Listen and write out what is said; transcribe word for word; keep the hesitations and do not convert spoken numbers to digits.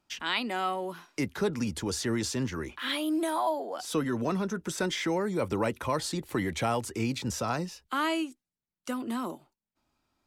I know. It could lead to a serious injury. I know. So you're one hundred percent sure you have the right car seat for your child's age and size? I don't know.